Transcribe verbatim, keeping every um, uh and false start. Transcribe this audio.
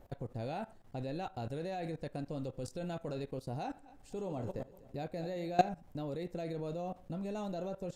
ಕೊಟ್ಟಾಗ ಅದೆಲ್ಲ ಅದರದೇ ಆಗಿರ್ತಕ್ಕಂಥ ಒಂದು ಫಸಲನ್ನು ಕೊಡೋದಕ್ಕೂ ಸಹ ಶುರು ಮಾಡುತ್ತೆ. ಯಾಕೆಂದರೆ ಈಗ ನಾವು ರೈತರಾಗಿರ್ಬೋದು, ನಮಗೆಲ್ಲ ಒಂದು ಅರವತ್ತು ವರ್ಷ